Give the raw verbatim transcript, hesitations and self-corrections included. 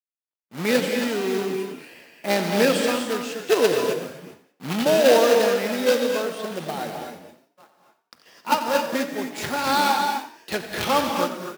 misused, and misunderstood more than any other verse in the Bible. I've heard people try to comfort